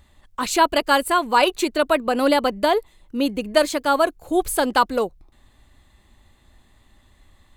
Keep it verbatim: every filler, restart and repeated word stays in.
अशा प्रकारचा वाईट चित्रपट बनवल्याबद्दल मी दिग्दर्शकावर खूप संतापलो.